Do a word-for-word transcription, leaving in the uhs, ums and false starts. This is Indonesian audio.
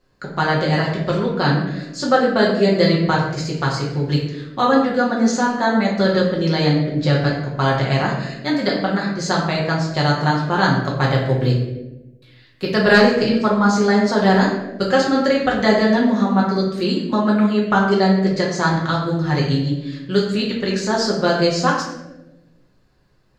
Kepala daerah diperlukan sebagai bagian dari partisipasi publik. Wawan juga menyesalkan metode penilaian penjabat kepala daerah yang tidak pernah disampaikan secara transparan kepada publik. Kita beralih ke informasi lain, saudara. Bekas Menteri Perdagangan Muhammad Lutfi memenuhi panggilan Kejaksaan Agung hari ini. Lutfi diperiksa sebagai saksi